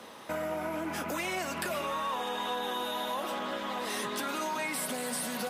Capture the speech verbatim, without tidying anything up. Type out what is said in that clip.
We'll go through the wastelands, through the